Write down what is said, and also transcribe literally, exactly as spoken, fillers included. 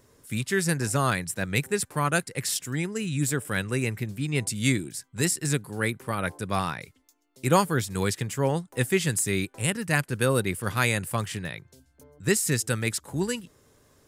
Features and designs that make this product extremely user-friendly and convenient to use. This is a great product to buy. It offers noise control, efficiency, and adaptability for high-end functioning. This system makes cooling